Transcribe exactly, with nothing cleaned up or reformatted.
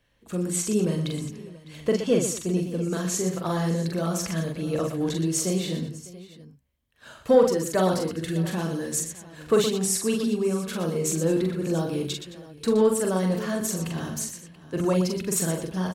From the steam engine that hissed beneath the massive iron and glass canopy of Waterloo Station. Porters darted between travellers, pushing squeaky-wheel trolleys loaded with luggage towards the line of hansom cabs that waited beside the platform.